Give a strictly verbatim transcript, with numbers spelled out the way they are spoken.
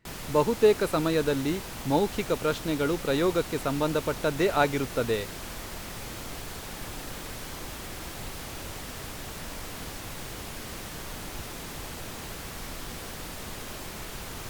ಬಹುತೇಕ ಸಮಯದಲ್ಲಿ ಮೌಖಿಕ ಪ್ರಶ್ನೆಗಳು ಪ್ರಯೋಗಕ್ಕೆ ಸಂಬಂಧಪಟ್ಟದ್ದೇ ಆಗಿರುತ್ತದೆ.